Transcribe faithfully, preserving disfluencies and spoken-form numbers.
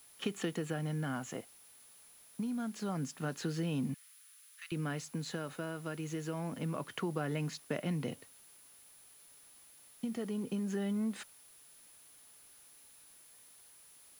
kitzelte seine Nase. Niemand sonst war zu sehen. Für die meisten Surfer war die Saison im Oktober längst beendet. Hinter den Inseln